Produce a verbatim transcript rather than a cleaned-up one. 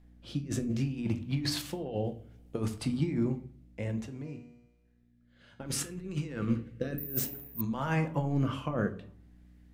he is indeed useful both to you and to me. I'm sending him, that is, my own heart,